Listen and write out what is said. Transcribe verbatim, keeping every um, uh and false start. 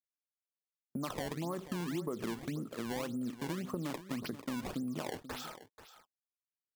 Nach erneuten Übergriffen werden Rufe nach Konsequenzen laut.